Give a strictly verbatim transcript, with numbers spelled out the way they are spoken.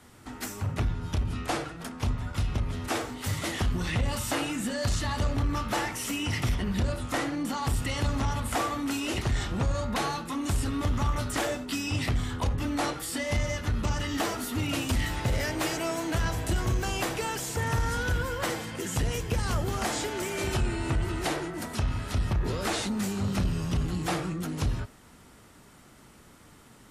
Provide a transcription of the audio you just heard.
Well, hell sees a shadow in my backseat, and her friends all standing right in front of me. Worldwide from the Cimarron to Turkey, open up, said everybody loves me. And you don't have to make a sound, 'cause they got what you need, what you need.